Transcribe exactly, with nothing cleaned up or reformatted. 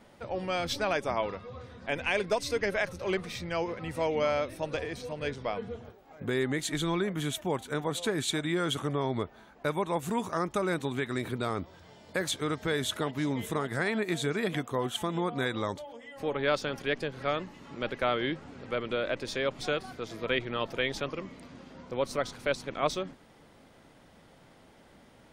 Om uh, snelheid te houden. En eigenlijk dat stuk heeft echt het Olympische niveau uh, van, de, van deze baan. B M X is een Olympische sport en wordt steeds serieuzer genomen. Er wordt al vroeg aan talentontwikkeling gedaan. Ex-Europees kampioen Frank Heijnen is de regiocoach van Noord-Nederland. Vorig jaar zijn we een traject ingegaan met de K W U. We hebben de R T C opgezet, dat is het regionaal trainingscentrum. Dat wordt straks gevestigd in Assen.